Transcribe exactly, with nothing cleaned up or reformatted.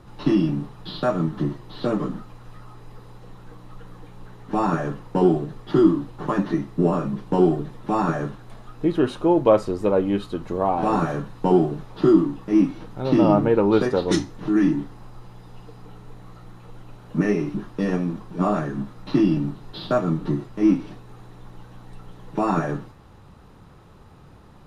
nineteen seventy-seven. five oh two twenty-one oh five. These were school buses that I used to drive. five oh two eight. I don't know, I made a list of them. Three. Made in nineteen seventy-eight. five